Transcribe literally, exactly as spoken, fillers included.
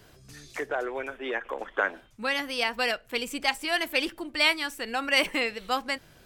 ¿Qué tal? Buenos días, ¿cómo están? Buenos días. Bueno, felicitaciones, feliz cumpleaños en nombre de vos.